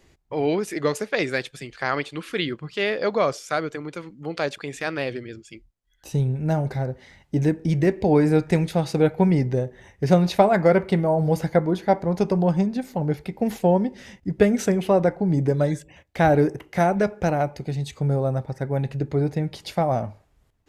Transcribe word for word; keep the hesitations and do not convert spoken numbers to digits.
Ou igual você fez, né? Tipo assim, ficar realmente no frio. Porque eu gosto, sabe? Eu tenho muita vontade de conhecer a neve mesmo, assim. Sim, não, cara. E, de- e depois eu tenho que te falar sobre a comida. Eu só não te falo agora porque meu almoço acabou de ficar pronto, eu tô morrendo de fome. Eu fiquei com fome e pensei em falar da comida, mas, cara, cada prato que a gente comeu lá na Patagônia que depois eu tenho que te falar.